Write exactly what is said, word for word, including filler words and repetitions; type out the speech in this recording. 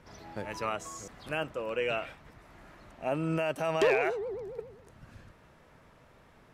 お願いします。なんと俺があんな玉や